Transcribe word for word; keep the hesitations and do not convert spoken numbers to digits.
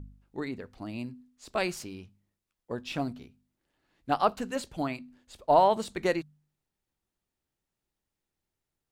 were either plain, spicy, or chunky. Now, up to this point, all the spaghetti